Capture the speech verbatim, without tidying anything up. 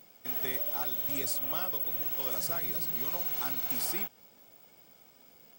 al diezmado conjunto de las Águilas, y uno anticipa